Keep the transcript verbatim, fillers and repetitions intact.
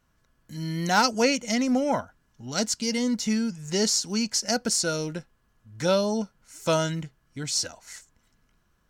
not wait anymore. Let's get into this week's episode. Go fund yourself.